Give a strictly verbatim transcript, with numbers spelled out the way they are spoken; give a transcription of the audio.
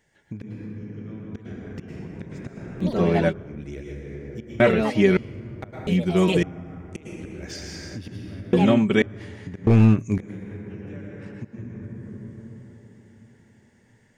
Libro de la Biblia. Me refiero al libro de Esdras. El nombre de un